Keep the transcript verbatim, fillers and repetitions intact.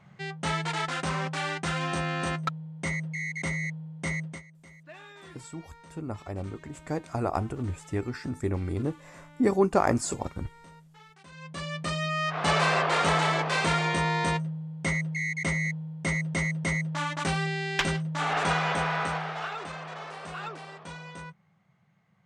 Er suchte nach einer Möglichkeit, alle anderen hysterischen Phänomene hierunter einzuordnen.